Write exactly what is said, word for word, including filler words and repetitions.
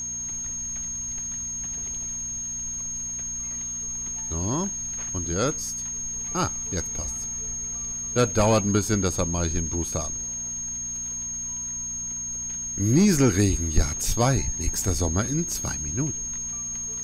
So. Und jetzt? Ah, jetzt passt's. Das dauert ein bisschen, deshalb mache ich den Booster an. Nieselregen, Jahr zwei. Nächster Sommer in zwei Minuten.